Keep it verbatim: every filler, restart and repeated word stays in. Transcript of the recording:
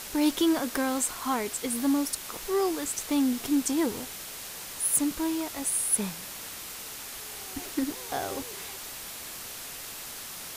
Breaking a girl's heart is the most cruelest thing you can do. Simply a sin. Oh.